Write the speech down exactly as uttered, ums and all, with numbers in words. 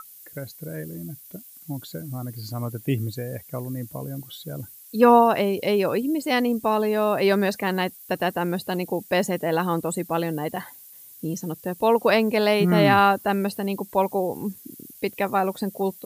Crest Trailiin, että onko se, ainakin sä sanoit, että ihmisiä ei ehkä ollut niin paljon kuin siellä. Joo, ei, ei ole ihmisiä niin paljon, ei ole myöskään näitä, tätä tämmöistä, niin kuin P C T:llähän on tosi paljon näitä niin sanottuja polkuenkeleitä mm. ja tämmöistä niin kuin polku pitkän vaelluksen kulttuuria.